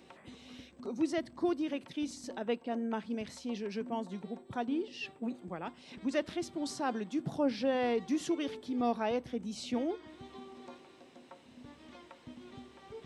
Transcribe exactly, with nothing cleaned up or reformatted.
Vous êtes co-directrice avec Anne-Marie Mercier, je, je pense, du groupe Pralige. Oui, voilà. Vous êtes responsable du projet Du sourire qui mord à être édition.